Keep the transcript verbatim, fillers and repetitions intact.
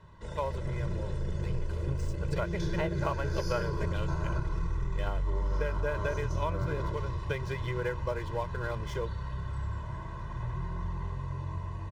Cosa mia I caught myself that and think, okay. Yeah, that, that, that is, honestly, that's one of the things that you and everybody's walking around the show